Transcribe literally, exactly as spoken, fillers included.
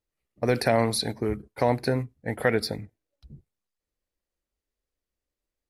Other towns include Cullompton and Crediton.